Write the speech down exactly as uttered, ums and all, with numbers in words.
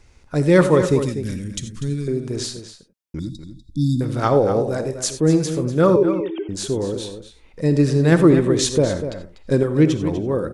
I therefore think it better to prelude this avowal that it springs from no source and is in every respect an original work.